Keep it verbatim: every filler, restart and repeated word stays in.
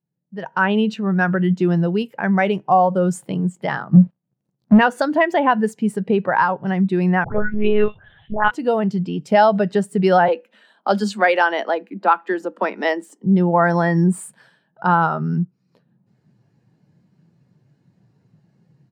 that I need to remember to do in the week, I'm writing all those things down. Now, sometimes I have this piece of paper out when I'm doing that review, not to go into detail, but just to be like, I'll just write on it like doctor's appointments, New Orleans, um,